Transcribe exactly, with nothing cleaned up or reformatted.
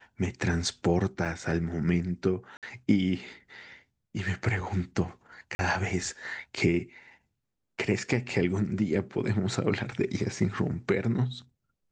me transportas al momento y, y me pregunto cada vez que ¿crees que, que algún día podemos hablar de ella sin rompernos?